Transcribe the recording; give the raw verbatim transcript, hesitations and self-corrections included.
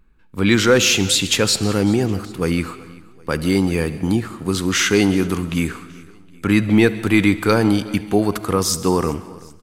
В лежащем сейчас на раменах твоих падение одних, возвышение других, предмет пререканий и повод к раздорам.